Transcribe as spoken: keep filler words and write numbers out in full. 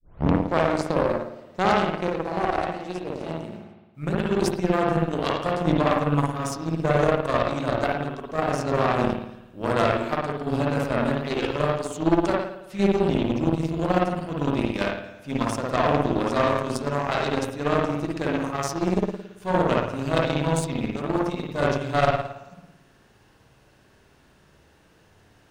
ثاني يمكن هذا عندي جزء ثاني منع استيراد مؤقت لبعض المحاصيل لا يرقى إلى دعم القطاع الزراعي ولا يحقق هدف منع إغراق السوق في ظل وجود ثغرات حدودية، فيما ستعود وزارة الزراعة إلى استيراد تلك المحاصيل فور انتهاء موسم ذروة إنتاجها